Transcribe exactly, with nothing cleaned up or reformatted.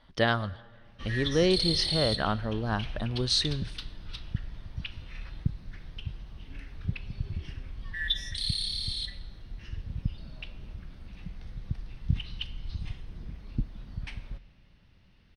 down, and he laid his head on her lap and was soon